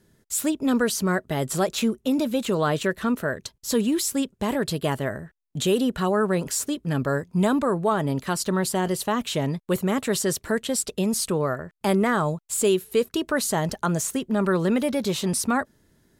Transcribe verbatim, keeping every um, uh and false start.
Sleep Number Smart Beds let you individualize your comfort so you sleep better together. J D Power ranks Sleep Number number one in customer satisfaction with mattresses purchased in-store. And now, save fifty percent on the Sleep Number Limited Edition Smart